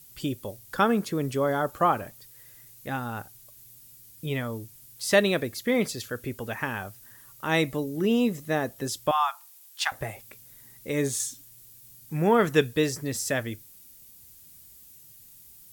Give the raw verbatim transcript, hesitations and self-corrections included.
people coming to enjoy our product, uh, you know, setting up experiences for people to have. I believe that this Bob Chapek is more of the business savvy